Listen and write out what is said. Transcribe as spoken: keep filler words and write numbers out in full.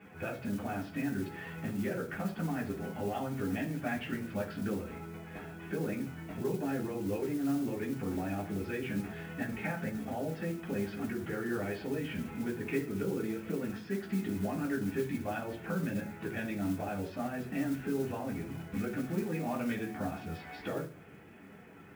best-in-class standards, and yet are customizable, allowing for manufacturing flexibility. Filling, row-by-row loading and unloading for lyophilization, and capping all take place under barrier isolation, with the capability of filling sixty to one hundred fifty vials per minute, depending on vial size and fill volume. The completely automated process starts